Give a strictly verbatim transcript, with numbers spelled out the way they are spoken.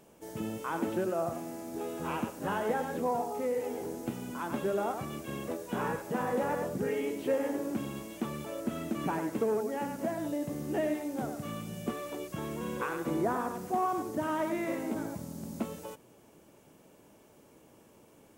Angela, as I am talking, Angela, as I am preaching, Titonians are listening, and the art form dying.